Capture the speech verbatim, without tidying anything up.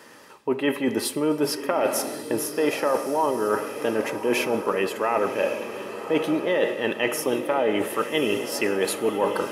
will give you the smoothest cuts and stay sharp longer than a traditional brazed router bit, making it an excellent value for any serious woodworker.